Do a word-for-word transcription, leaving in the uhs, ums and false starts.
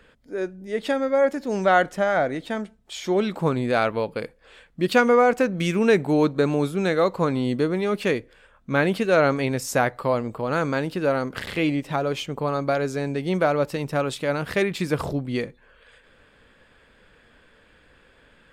یکم ببرتت اونورتر، یکم شل کنی، در واقع یکم ببرتت بیرون گود، به موضوع نگاه کنی، ببینی اوکی منی که دارم عین سگ کار میکنم، منی که دارم خیلی تلاش میکنم برای زندگیم و البته این تلاش کردن خیلی چیز خوبیه.